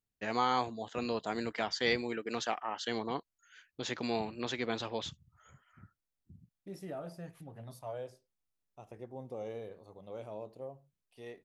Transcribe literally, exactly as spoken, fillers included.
y además mostrando también lo que hacemos y lo que no sa- hacemos, ¿no? No sé cómo, no sé qué pensás vos. Sí, sí, a veces es como que no sabes hasta qué punto es, o sea, cuando ves a otro, qué,